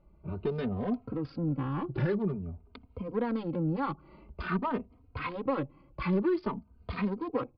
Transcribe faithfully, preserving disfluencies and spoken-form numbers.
바뀌었네요. 그렇습니다. 대구는요? 대구라는 이름이요. 다벌, 달벌, 달불성, 달구벌,